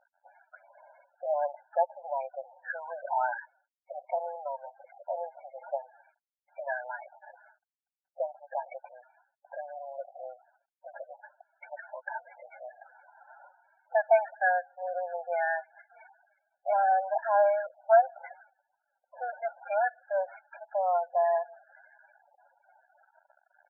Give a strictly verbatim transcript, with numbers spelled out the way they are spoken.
and recognizing who we are in any moment, any condition in our life. Thank you, Doctor T, for meeting with me into this peaceful conversation. So thanks for meeting me here. And I want to just share with people that